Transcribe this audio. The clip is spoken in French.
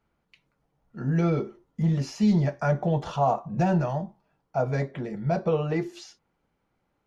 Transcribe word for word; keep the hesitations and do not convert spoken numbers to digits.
Le il signe un contrat d'un an avec les Maple Leafs.